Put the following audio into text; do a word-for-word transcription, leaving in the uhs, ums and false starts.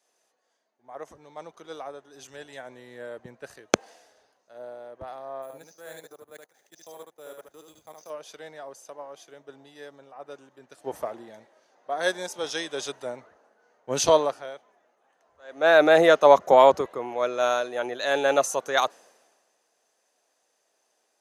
ومعروف انه ما كل العدد الاجمالي يعني بينتخب. أه بقى بالنسبه يعني اذا بدك تحكي صارت بحدود ال خمسة وعشرين او سبعة وعشرين بالمية من العدد اللي بينتخبوا فعليا، بقى هذه نسبه جيده جدا وان شاء الله خير. طيب ما ما هي توقعاتكم، ولا يعني الان لا نستطيع